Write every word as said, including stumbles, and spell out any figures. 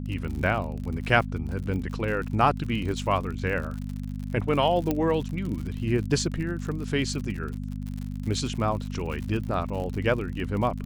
Even now, when the captain had been declared not to be his father's heir, and when all the world knew that he had disappeared from the face of the earth, Missus Mountjoy did not altogether give him up.